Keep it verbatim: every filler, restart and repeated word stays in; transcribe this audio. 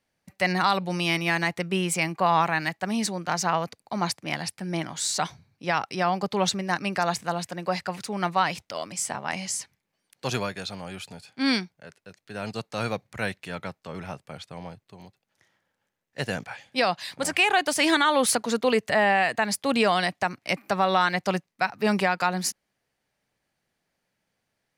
näiden albumien ja näiden biisien kaaren, että mihin suuntaan sä oot omasta mielestä menossa? Ja, ja onko tulossa minkälaista tällaista niin kuin ehkä suunnan vaihtoa missään vaiheessa? Tosi vaikea sanoa just nyt. Mm. Et, et pitää nyt ottaa hyvä breikki ja katsoa ylhäältä päin sitä omaa juttua, mutta eteenpäin. Joo, mutta sä kerroit tuossa ihan alussa, kun sä tulit äh, tänne studioon, että, että tavallaan, että olit jonkin aikaa